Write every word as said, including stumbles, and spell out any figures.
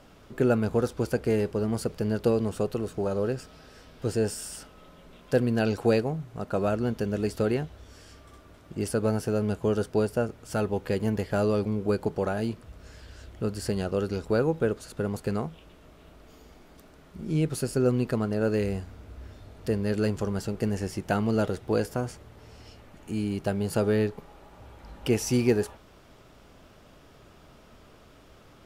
que la mejor respuesta que podemos obtener todos nosotros los jugadores pues es terminar el juego, acabarlo, entender la historia, y estas van a ser las mejores respuestas, salvo que hayan dejado algún hueco por ahí los diseñadores del juego, pero pues esperemos que no. Y pues esta es la única manera de tener la información que necesitamos, las respuestas, y también saber qué sigue después.